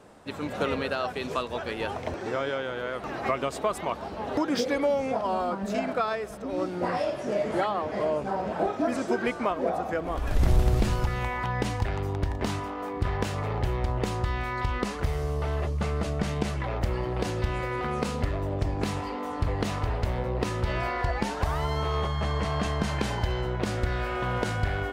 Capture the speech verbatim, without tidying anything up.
Die fünf Kilometer auf jeden Fall Rocke hier. Ja, ja, ja, ja, weil das Spaß macht. Gute Stimmung, äh, Teamgeist und ja, äh, ein bisschen publik machen unsere Firma.